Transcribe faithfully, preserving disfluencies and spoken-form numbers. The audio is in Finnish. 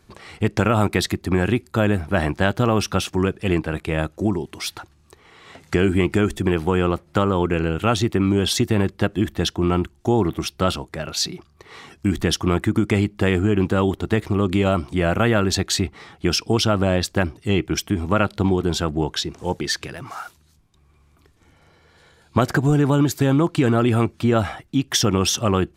että rahan keskittyminen rikkaille vähentää talouskasvulle elintärkeää kulutusta. Köyhien köyhtyminen voi olla taloudelle rasite myös siten, että yhteiskunnan koulutustaso kärsii. Yhteiskunnan kyky kehittää ja hyödyntää uutta teknologiaa jää rajalliseksi, jos osa väestä ei pysty varattomuutensa vuoksi opiskelemaan. Matkapuhelinvalmistaja Nokian alihankkija Ixonos aloitti